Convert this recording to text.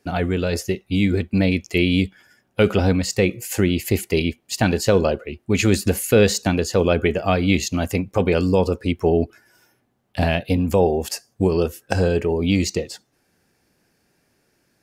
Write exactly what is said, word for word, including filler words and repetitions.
I realized that you had made the Oklahoma State three fifty standard cell library, which was the first standard cell library that I used. And I think probably a lot of people uh, involved will have heard or used it.